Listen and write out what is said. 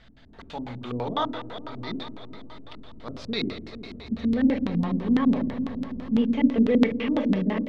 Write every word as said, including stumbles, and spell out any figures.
From Glover? Let's see. It's a letter from my number. And he said the river tells me that